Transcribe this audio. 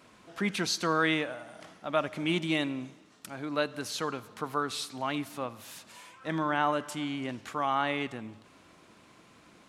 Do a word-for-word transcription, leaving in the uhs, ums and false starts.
preacher story uh, about a comedian uh, who led this sort of perverse life of immorality and pride, and